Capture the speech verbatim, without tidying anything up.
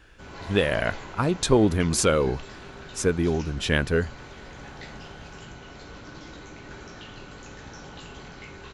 "There, I told him so," said the old enchanter.